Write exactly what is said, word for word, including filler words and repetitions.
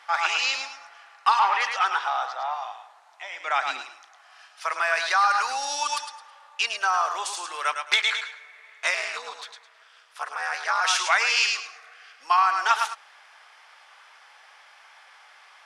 आरिद अन हाज़ा, ए इब्राहिम, फरमाया या लूत इन्ना रुसुल रब्बिक, ए लूत, फरमाया या शुआइब मा नफ